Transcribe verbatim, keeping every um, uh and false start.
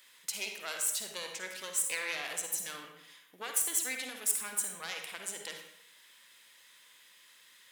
take us to the driftless area as it's known. What's this region of Wisconsin like? How does it differ?